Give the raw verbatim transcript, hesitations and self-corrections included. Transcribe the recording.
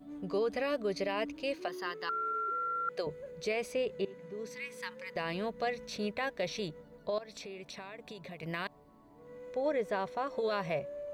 गोधरा गुजरात के फसादा तो जैसे एक दूसरे संप्रदायों पर छींटाकशी और छेड़छाड़ की घटना पर इजाफा हुआ है।